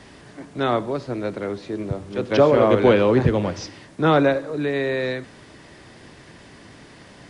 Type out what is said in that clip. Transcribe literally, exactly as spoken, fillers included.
No, vos andás traduciendo. Yo, yo hago lo que puedo, ¿viste cómo es? No, la, le...